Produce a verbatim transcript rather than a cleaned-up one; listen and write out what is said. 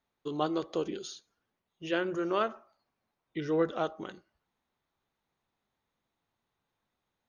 Los más notorios: Jean Renoir y Robert Altman.